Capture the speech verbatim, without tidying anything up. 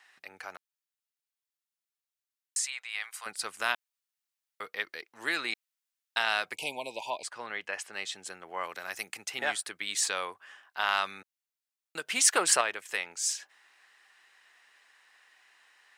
and kind of see the influence of that. It, it really uh, became one of the hottest culinary destinations in the world, and I think continues yeah. to be so. Um, on the Pisco side of things,